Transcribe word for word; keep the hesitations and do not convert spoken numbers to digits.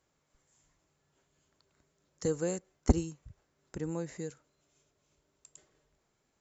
тв три прямой эфир